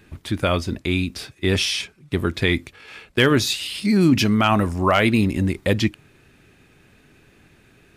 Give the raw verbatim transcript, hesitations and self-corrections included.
two thousand eight-ish, give or take, there was huge amount of writing in the education